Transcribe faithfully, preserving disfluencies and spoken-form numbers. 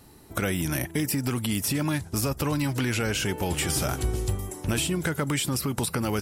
Украины. Эти и другие темы затронем в ближайшие полчаса. Начнем, как обычно, с выпуска новостей.